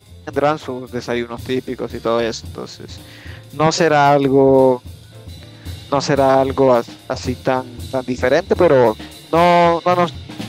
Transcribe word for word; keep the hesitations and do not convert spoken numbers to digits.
tendrán sus desayunos típicos y todo eso, entonces no será algo no será algo así tan tan diferente, pero no no nos